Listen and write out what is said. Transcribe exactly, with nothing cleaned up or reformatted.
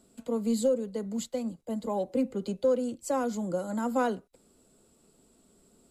provizoriu de Bușteni pentru a opri plutitorii să ajungă în aval.